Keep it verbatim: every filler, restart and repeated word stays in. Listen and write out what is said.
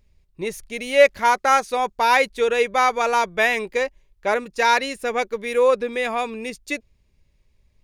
निष्क्रिय खातासँ पाइ चोरयबावला बैंक कर्मचारीसभक विरोधमे हम निश्चित छी।